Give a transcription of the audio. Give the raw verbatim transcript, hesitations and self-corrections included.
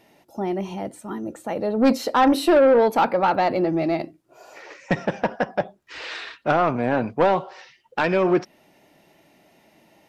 plan ahead. So I'm excited, which I'm sure we'll talk about that in a minute. Oh, man. Well, I know with